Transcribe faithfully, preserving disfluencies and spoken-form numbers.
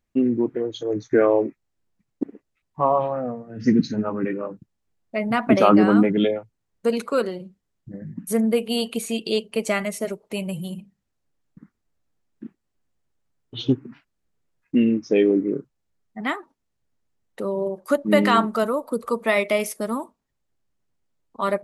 वो तो समझ गया। हाँ, ऐसे कुछ करना पड़ेगा करना कुछ आगे पड़ेगा। बढ़ने के लिए। बिल्कुल। हम्म, जिंदगी किसी एक के जाने से रुकती नहीं है। सही बोल रही हो। है ना। तो खुद पे हम्म, काम करो, खुद को प्रायोरिटाइज करो और